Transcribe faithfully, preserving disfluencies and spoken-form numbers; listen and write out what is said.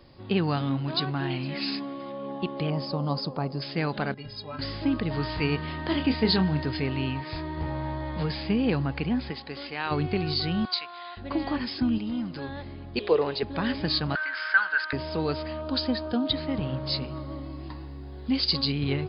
Eu a amo demais. E peço ao nosso Pai do Céu para abençoar sempre você, para que seja muito feliz. Você é uma criança especial, inteligente, com um coração lindo. E por onde passa chama a atenção das pessoas por ser tão diferente. Neste dia,